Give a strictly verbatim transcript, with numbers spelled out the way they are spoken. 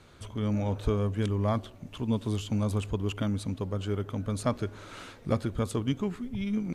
Od wielu lat. Trudno to zresztą nazwać podwyżkami, są to bardziej rekompensaty dla tych pracowników i